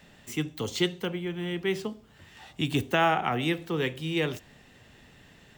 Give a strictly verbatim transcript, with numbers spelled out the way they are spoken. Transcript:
ciento ochenta millones de pesos y que está abierto de aquí al